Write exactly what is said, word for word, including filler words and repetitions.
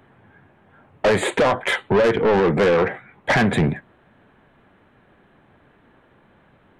I stopped right over there, panting.